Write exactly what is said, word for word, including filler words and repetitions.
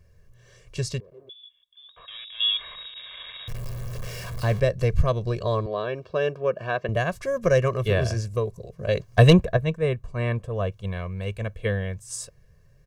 Just a... I bet they probably online planned what happened after, but I don't know if yeah. it was as vocal, right? I think I think they had planned to, like, you know, make an appearance